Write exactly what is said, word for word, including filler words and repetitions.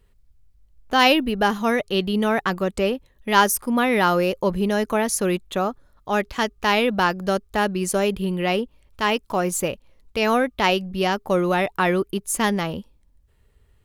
তাইৰ বিবাহৰ এদিনৰ আগতে ৰাজকুমাৰ ৰাওৱে অভিনয় কৰা চৰিত্ৰ অৰ্থাৎ তাইৰ বাগদত্তা বিজয় ধিংৰাই তাইক কয় যে তেওঁৰ তাইক বিয়া কৰোৱাৰ আৰু ইচ্ছা নাই।